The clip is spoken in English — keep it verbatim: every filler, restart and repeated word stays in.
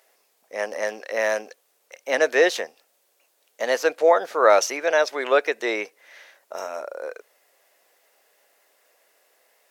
and and and and a vision. And it's important for us, even as we look at the uh,